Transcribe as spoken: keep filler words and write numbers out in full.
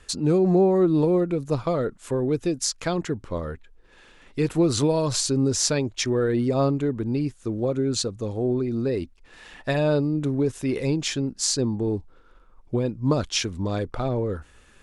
no more lord of the heart, for with its counterpart it was lost in the sanctuary yonder beneath the waters of the holy lake, and with the ancient symbol went much of my power.